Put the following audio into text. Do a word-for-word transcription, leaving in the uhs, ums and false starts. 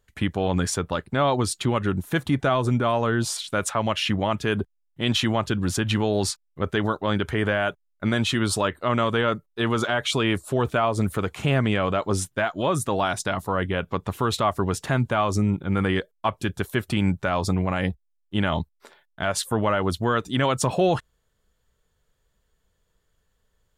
people, and they said like, no, it was two hundred fifty thousand dollars. That's how much she wanted. And she wanted residuals, but they weren't willing to pay that. And then she was like, oh no, they had, it was actually four thousand for the cameo. That was that was the last offer I get, but the first offer was ten thousand, and then they upped it to fifteen thousand when I, you know, asked for what I was worth. You know, it's a whole